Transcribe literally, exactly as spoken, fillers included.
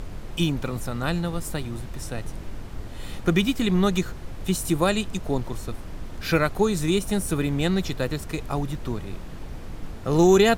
и Интернационального союза писателей. Победитель многих фестивалей и конкурсов, широко известен современной читательской аудитории. Лауреат